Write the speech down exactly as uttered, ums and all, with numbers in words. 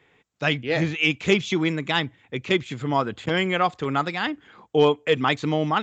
They yeah. it keeps you in the game. It keeps you from either turning it off to another game, or it makes them more money.